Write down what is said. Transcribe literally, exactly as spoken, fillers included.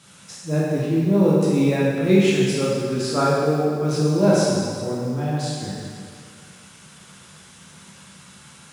that the humility and patience of the disciple was a lesson for the master.